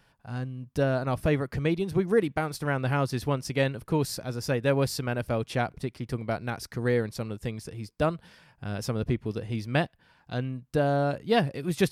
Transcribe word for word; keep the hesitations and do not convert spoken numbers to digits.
and uh, and our favourite comedians. We really bounced around the houses once again. Of course, as I say, there was some N F L chat, particularly talking about Nat's career and some of the things that he's done, uh, some of the people that he's met. And uh, yeah, it was just